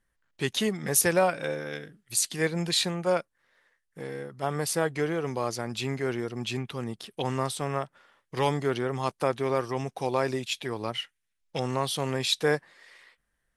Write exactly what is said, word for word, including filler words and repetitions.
Peki mesela e, viskilerin dışında e, ben mesela görüyorum bazen cin görüyorum, cin tonik. Ondan sonra rom görüyorum. Hatta diyorlar romu kolayla iç diyorlar. Ondan sonra işte